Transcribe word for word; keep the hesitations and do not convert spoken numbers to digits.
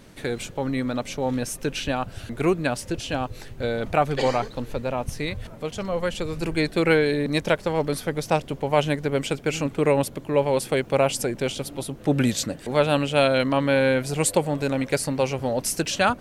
Przypomnijmy, na przełomie stycznia, grudnia, stycznia, prawyborach Konfederacji. Walczymy o wejście do drugiej tury. Nie traktowałbym swojego startu poważnie, gdybym przed pierwszą turą spekulował o swojej porażce i to jeszcze w sposób publiczny. Uważam, że mamy wzrostową dynamikę sondażową od stycznia.